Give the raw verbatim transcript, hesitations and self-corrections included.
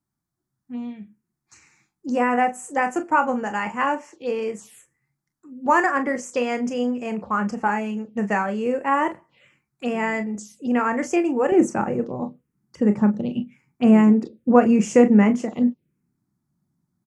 Mm. Yeah, that's that's a problem that I have is one understanding and quantifying the value add and, you know, understanding what is valuable to the company and what you should mention.